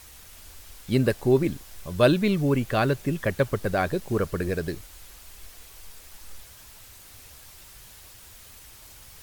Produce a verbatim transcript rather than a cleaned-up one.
இந்தக் கோவில் வல்வில்ஓரி காலத்தில் கட்டப்பட்டதாக கூறப்படுகிறது.